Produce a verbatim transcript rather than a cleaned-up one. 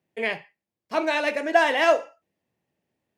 ยังไงทำงานอะไรกันไม่ได้แล้ว